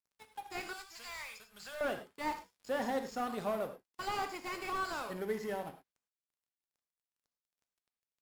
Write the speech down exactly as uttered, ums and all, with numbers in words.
Missouri. Yeah. Say hey to Sandy Harlow. Hello to Sandy Harlow. In Louisiana.